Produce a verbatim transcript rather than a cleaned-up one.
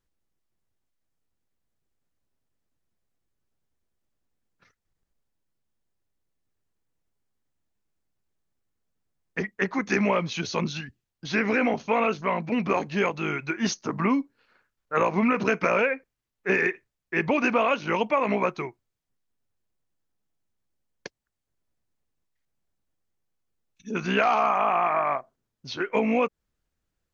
É- Écoutez-moi, monsieur Sanji. J'ai vraiment faim là, je veux un bon burger de, de East Blue. Alors vous me le préparez et, et bon débarras, je repars dans mon bateau. Je dis ah, j'ai au moins